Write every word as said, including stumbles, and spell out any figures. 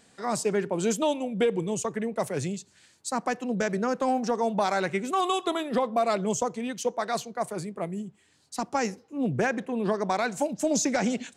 Uma cerveja pra vocês. Não, não bebo não, só queria um cafezinho. Disse, rapaz, tu não bebe não, então vamos jogar um baralho aqui. Disse, não, não, também não jogo baralho não, só queria que o senhor pagasse um cafezinho pra mim. Disse, rapaz, tu não bebe, tu não joga baralho, fuma um cigarrinho.